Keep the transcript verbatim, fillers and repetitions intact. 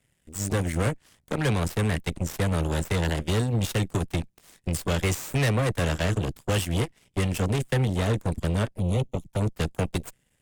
dix-neuf juin, comme le mentionne la technicienne en loisirs à la ville, Michel Côté. Une soirée cinéma est à l'horaire le trois juillet et une journée familiale comprenant une importante compétition.